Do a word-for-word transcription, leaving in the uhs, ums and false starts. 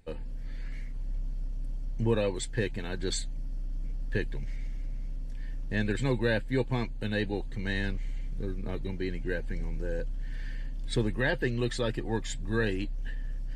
uh, what I was picking. I just picked them. And there's no graph fuel pump enable command. There's not going to be any graphing on that. So the graphing looks like it works great.